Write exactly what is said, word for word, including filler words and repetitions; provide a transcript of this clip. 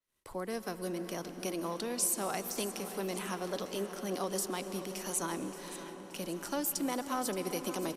Supportive of women getting older, so I think if women have a little inkling, oh, this might be because I'm getting close to menopause, or maybe they think I might